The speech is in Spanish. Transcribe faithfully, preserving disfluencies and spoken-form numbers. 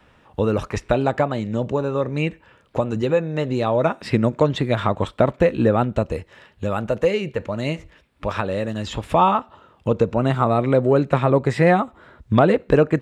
o de los que está en la cama y no puede dormir, cuando lleves media hora, si no consigues acostarte, levántate. Levántate y te pones pues, a leer en el sofá o te pones a darle vueltas a lo que sea, ¿vale? Pero que